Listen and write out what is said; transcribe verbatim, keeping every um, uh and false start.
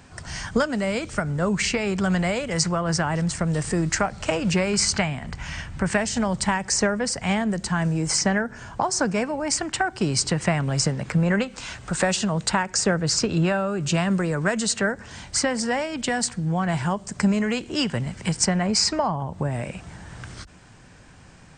Lemonade from No Shade Lemonade, as well as items from the food truck K J's stand. Professional Tax Service and the Time Youth Center also gave away some turkeys to families in the community. Professional Tax Service C E O Jambria Register says they just want to help the community, even if it's in a small way.